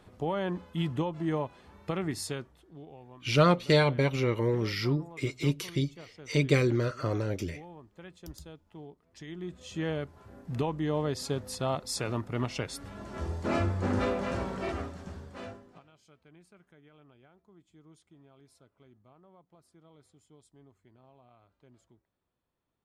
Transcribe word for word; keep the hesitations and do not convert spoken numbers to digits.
poen i dobio prvi set u ovom. Jean-Pierre Bergeron joue et écrit également en anglais. U ovom trećem setu Čilić je dobio ovaj set sa sedam prema šest. A naša tenisarka Jelena Janković i Ruskinja Alisa Klejbanova plasirale su se u osminu finala teniskog